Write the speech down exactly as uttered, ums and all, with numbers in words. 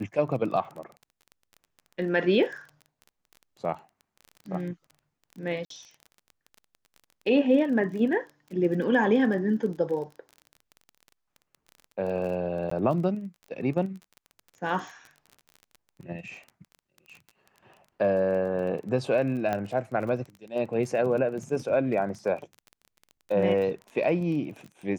الكوكب الأحمر. المريخ. صح صح. مم. ماشي. ايه هي المدينة اللي بنقول عليها مدينة الضباب؟ آه، لندن تقريبا. صح. ماشي ماشي. آه، ده سؤال أنا مش عارف معلوماتك الدينية كويسة أوي ولا لأ، بس ده سؤال يعني سهل. ماشي. آه، في أي في